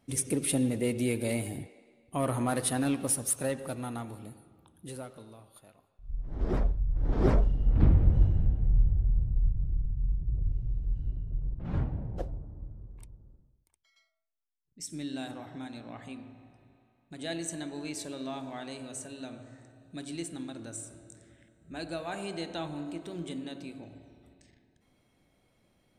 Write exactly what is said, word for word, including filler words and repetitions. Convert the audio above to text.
Description में दे दिए गए हैं और हमारे चैनल को सब्सक्राइब करना ना भूलें। जज़ाकल्लाहु खैरा। बिस्मिल्लाहिर्रहमानिर्रहीम। मजालिस नबवी सल्लल्लाहु अलैहि वसल्लम, मजलिस नंबर दस। मैं गवाही देता हूँ कि तुम जन्नती हो।